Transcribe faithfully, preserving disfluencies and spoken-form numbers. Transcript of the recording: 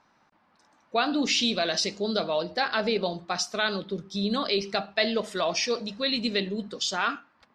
Quando usciva la seconda volta aveva un pastrano turchino e il cappello floscio, di quelli di velluto, sa?